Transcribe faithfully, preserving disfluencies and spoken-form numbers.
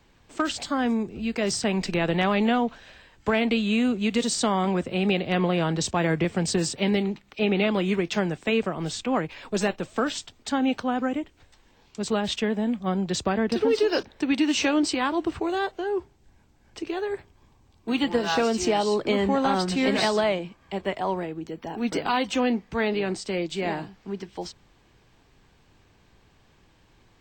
First time you guys sang together. Now, I know, Brandy, you, you did a song with Amy and Emily on Despite Our Differences, and then Amy and Emily, you returned the favor on the story. Was that the first time you collaborated? Was last year then on Despite Our Differences? Did we do the, did we do the show in Seattle before that, though? Together? We did the show in years. Seattle in, um, in L A at the El Rey. We did that. We did. I joined Brandy on stage, yeah. yeah. We did full